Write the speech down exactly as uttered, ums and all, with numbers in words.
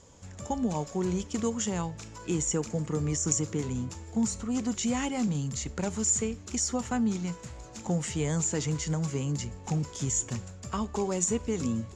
como álcool líquido ou gel. Esse é o Compromisso Zeppelin, construído diariamente para você e sua família. Confiança a gente não vende, conquista. Álcool é Zeppelin.